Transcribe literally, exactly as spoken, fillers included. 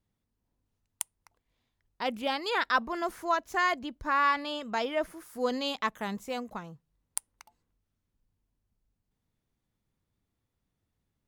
Aduane a abonofoɔ taa di pa ara ne bayerɛ fufuo ne akranteɛ nkwan.